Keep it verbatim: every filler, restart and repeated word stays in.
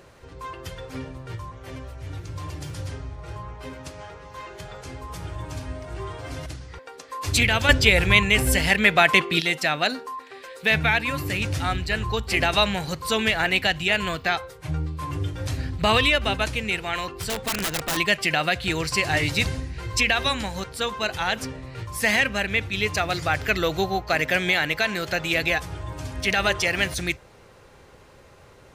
Chirawa chairman ने शहर में बांटे पीले चावल, व्यापारियों सहित आमजन को चिड़ावा महोत्सव में आने का दिया न्योता। बावलिया बाबा के निर्वाणोत्सव पर नगरपालिका चिड़ावा की ओर से आयोजित चिड़ावा महोत्सव पर आज शहर भर में पीले चावल बांटकर लोगों को कार्यक्रम में आने का न्योता दिया गया। चिड़ावा चेयरमैन सुमित